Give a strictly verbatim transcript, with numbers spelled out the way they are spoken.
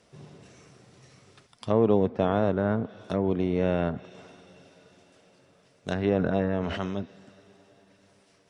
قوله تعالى أولياء، ما هي الآية يا محمد؟